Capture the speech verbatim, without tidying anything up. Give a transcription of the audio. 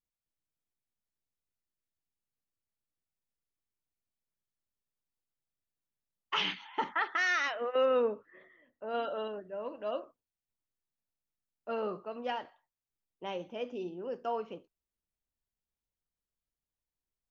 ừ ừ ừ đúng đúng. Ừ, công nhận. Này thế thì đúng rồi, tôi phải